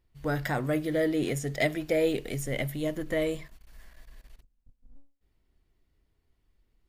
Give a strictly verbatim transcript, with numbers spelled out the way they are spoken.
work out regularly? Is it every day? Is it every other day?